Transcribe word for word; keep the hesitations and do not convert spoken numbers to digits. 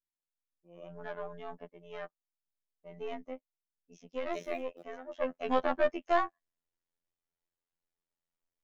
en una reunión que tenía pendiente. Y si quieres, eh, quedamos en, en otra plática